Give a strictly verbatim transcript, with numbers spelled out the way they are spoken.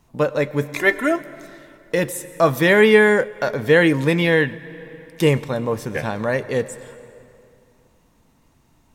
But like with Trick Room, it's a very, a very linear game plan most of the yeah. time, right? It's